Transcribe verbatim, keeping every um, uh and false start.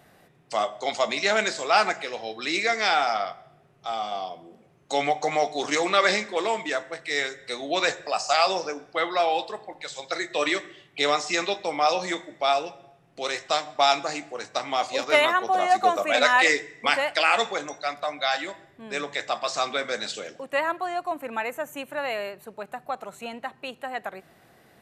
fa, con familias venezolanas que los obligan a, a como, como ocurrió una vez en Colombia, pues que, que hubo desplazados de un pueblo a otro porque son territorios que van siendo tomados y ocupados por estas bandas y por estas mafias del narcotráfico. De manera que más usted, claro pues nos canta un gallo mm. de lo que está pasando en Venezuela. ¿Ustedes han podido confirmar esa cifra de supuestas cuatrocientas pistas de aterrizaje?